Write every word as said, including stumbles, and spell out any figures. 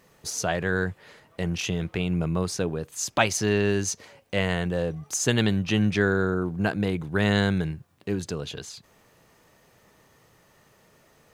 cider and champagne mimosa with spices and a cinnamon ginger nutmeg rim, and it was delicious.